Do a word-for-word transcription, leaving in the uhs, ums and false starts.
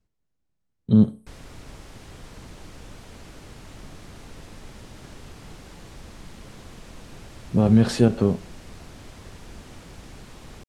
Mm. Bah, merci à toi.